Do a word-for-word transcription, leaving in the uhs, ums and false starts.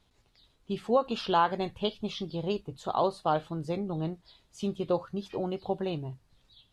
Die vorgeschlagenen technischen Geräte zur Auswahl von Sendungen sind jedoch nicht ohne Probleme.